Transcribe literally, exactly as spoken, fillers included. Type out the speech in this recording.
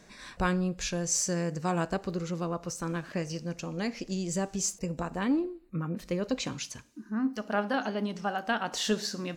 Pani przez dwa lata podróżowała po Stanach Zjednoczonych i zapis tych badań mamy w tej oto książce. Mhm, to prawda, ale nie dwa lata, a trzy w sumie.